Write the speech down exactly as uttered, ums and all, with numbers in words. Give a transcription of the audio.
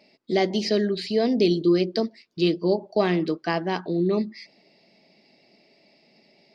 La disolución del dueto llegó cuando cada uno